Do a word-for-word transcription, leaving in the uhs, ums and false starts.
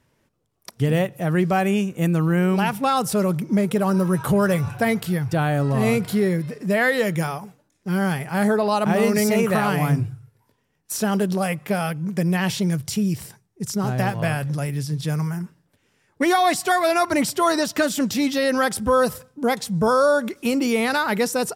Get it? Everybody in the room? Laugh loud so it'll make it on the recording. Thank you. Dialogue. Thank you. There you go. All right. I heard a lot of moaning I didn't say and crying. That one. It sounded like uh, the gnashing of teeth. It's not Dialogue. That bad, ladies and gentlemen. We always start with an opening story. This comes from T J in Rexburg, Rexburg, Indiana. I guess that's